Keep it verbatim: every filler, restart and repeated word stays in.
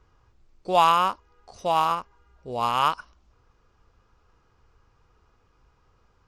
呱夸娃。